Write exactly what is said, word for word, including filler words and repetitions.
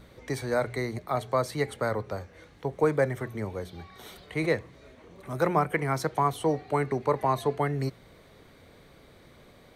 तीस हज़ार के आसपास ही एक्सपायर होता है, तो कोई बेनिफिट नहीं होगा इसमें, ठीक है। अगर मार्केट यहाँ से पाँच सौ पॉइंट ऊपर, पाँच सौ पॉइंट नीचे